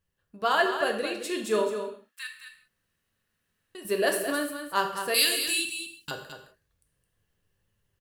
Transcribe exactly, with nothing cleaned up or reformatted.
بال پدری چھُ جۆم ضلعس منٛز اکھ سیاحتی علاقہٕ۔